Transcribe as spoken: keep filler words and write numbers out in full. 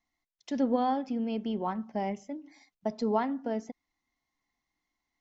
To the world you may be one person, but to one person